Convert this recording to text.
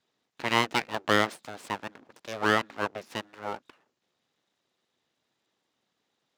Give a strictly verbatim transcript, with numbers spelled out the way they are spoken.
Can I get a bus to seven fifty-one Robinson Road?